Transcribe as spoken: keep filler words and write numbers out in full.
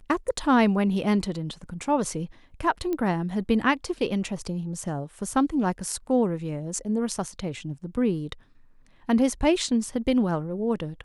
At the time when he entered into the controversy, Captain Graham had been actively interesting himself for something like a score of years in the resuscitation of the breed, and his patience had been well rewarded.